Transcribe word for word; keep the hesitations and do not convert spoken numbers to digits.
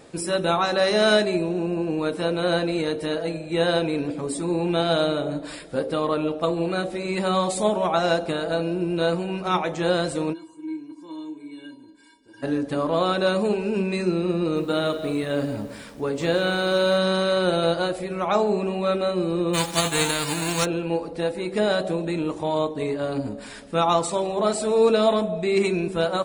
سبع ليال وثمانية أيام حسوما فترى القوم فيها صرعا كأنهم أعجاز نخل خاوية هل ترى لهم من باقية وجاء فرعون ومن قبله والمؤتفكات بالخاطئة فعصوا رسول ربهم فأخذوا